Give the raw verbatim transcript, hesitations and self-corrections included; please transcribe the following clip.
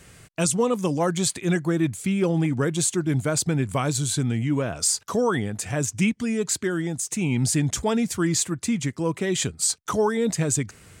As one of the largest integrated fee-only registered investment advisors in the U S, Corient has deeply experienced teams in twenty-three strategic locations. Corient has ex-